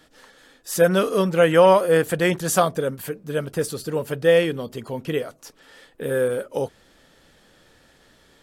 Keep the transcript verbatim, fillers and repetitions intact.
Sen undrar jag, för det är intressant det där, för det där med testosteron, för det är ju någonting konkret. Eh, och